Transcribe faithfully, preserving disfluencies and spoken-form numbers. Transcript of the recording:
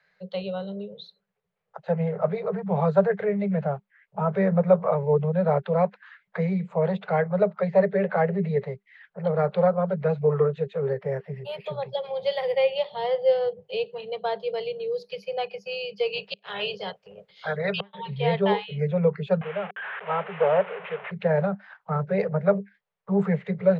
बताइए वाला न्यूज। अच्छा नहीं, अभी अभी बहुत ज्यादा ट्रेंडिंग में था वहां पे, मतलब अ, वो उन्होंने रातों रात कई फॉरेस्ट काट, मतलब कई सारे पेड़ काट भी दिए थे, मतलब रातों रात वहां पे दस बुलडोजर चल रहे थे, ऐसी ये तो सिचुएशन थी। मतलब मुझे लग रहा है ये हर एक महीने बाद ये वाली न्यूज किसी ना किसी जगह की आ ही जाती है अरे कि बट यहाँ के ये जो हटाए। ये जो लोकेशन थी ना, वहाँ पे बहुत, क्योंकि क्या है ना, वहाँ पे मतलब टू फिफ्टी प्लस